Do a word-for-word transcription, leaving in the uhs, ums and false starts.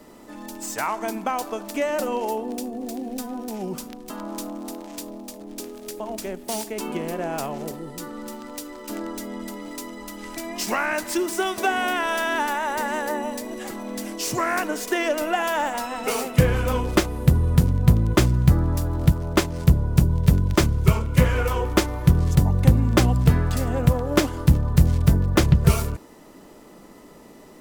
Talking about the ghetto, funky, funky ghetto. Trying to survive, trying to stay alive. The ghetto, the ghetto. Talking about the ghetto. The